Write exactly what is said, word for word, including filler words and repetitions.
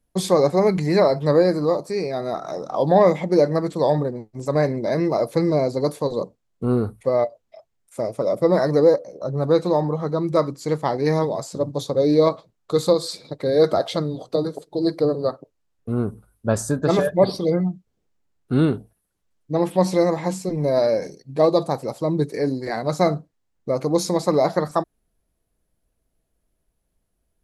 بص، هو الافلام الجديده الاجنبيه دلوقتي يعني عموما بحب الاجنبي طول عمري من زمان، من ايام فيلم ذا جاد فازر. امم. ف... ف... فالافلام الاجنبيه الاجنبيه طول عمرها جامده، بتصرف عليها مؤثرات بصريه، قصص، حكايات، اكشن مختلف، كل الكلام ده. امم بس انت انما في شايف. مصر هنا امم. انما في مصر هنا بحس ان الجوده بتاعت الافلام بتقل. يعني مثلا لو تبص مثلا لاخر